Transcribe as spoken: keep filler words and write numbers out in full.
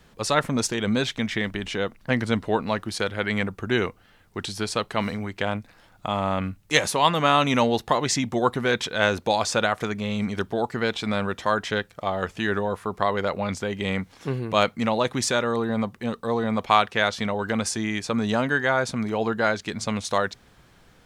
Aside from the State of Michigan championship, I think it's important, like we said, heading into Purdue, which is this upcoming weekend. Um, yeah, so on the mound, you know, we'll probably see Borkovich, as Boss said after the game, either Borkovich and then Ratarczyk or Theodore for probably that Wednesday game. Mm-hmm. But, you know, like we said earlier in the earlier in the podcast, you know, we're going to see some of the younger guys, some of the older guys getting some starts.